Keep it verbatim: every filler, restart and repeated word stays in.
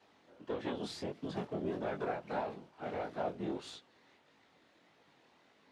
Então Jesus sempre nos recomenda agradá-lo, agradar a Deus.